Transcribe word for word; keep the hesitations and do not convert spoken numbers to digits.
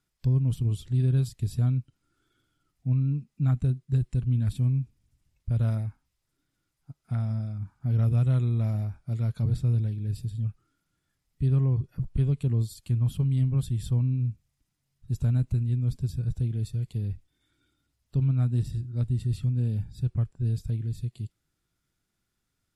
todos nuestros líderes que sean una de- determinación para a, agradar a la, a la cabeza de la iglesia, Señor. Pido, lo, pido que los que no son miembros y son están atendiendo este, esta iglesia, que tomen la, la decisión de ser parte de esta iglesia, que